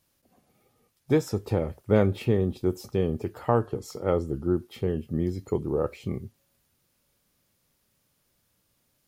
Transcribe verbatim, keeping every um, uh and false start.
This attack then changed its name to Carcass as the group changed musical direction.